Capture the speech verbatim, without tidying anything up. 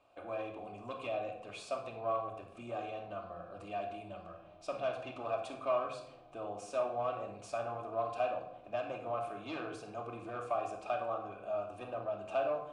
way, but when you look at it, there's something wrong with the V I N number or the I D number. Sometimes people have two cars, they'll sell one and sign over the wrong title, and that may go on for years and nobody verifies the title on the, uh, the V I N number on the title.